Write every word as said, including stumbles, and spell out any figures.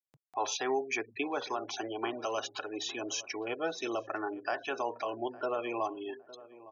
El seu objectiu és l'ensenyament de les tradicions jueves i l'aprenentatge del Talmud de Babilònia.